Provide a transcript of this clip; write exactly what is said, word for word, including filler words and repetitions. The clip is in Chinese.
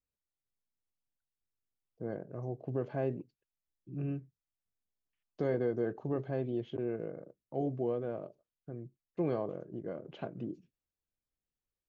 对，然后 Cooper Pedy，嗯，对对对，Cooper Pedy 是欧泊的很重要的一个产地。